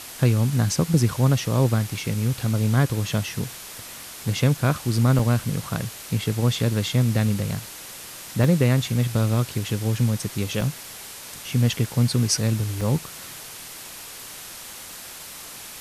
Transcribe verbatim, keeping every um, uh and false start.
היום נעסוק בזיכרון השואה ובאנטישמיות המרימה את ראשה שוב. לשם כך הוזמן אורח מיוחד, יושב ראש יד ושם דני דיין. דני דיין שימש בעבר כיושב ראש מועצת יש"ע, שימש כקונסול ישראל בניו יורק,